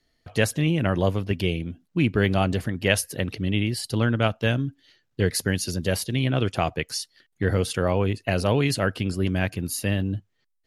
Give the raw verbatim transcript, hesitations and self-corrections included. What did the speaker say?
Destiny and our love of the game. We bring on different guests and communities to learn about them, their experiences in Destiny, and other topics. Your hosts are always, as always, are Kingsley, Mac, and Sin.